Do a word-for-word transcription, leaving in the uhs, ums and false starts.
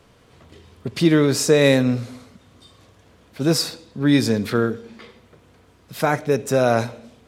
Where Peter was saying, for this reason, for the fact that uh,